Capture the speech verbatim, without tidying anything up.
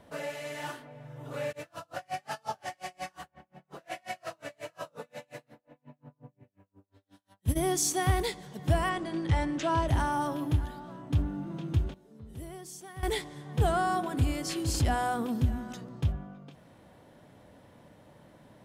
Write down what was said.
This land abandoned and dried out. This land no one hears you shout.